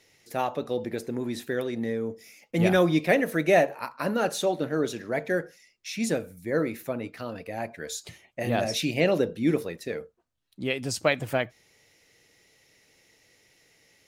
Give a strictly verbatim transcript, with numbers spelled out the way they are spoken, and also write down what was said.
topical because the movie's fairly new. And, yeah. you know, you kind of forget, I, I'm not sold on her as a director. She's a very funny comic actress. And yes. uh, she handled it beautifully, too. Yeah, despite the fact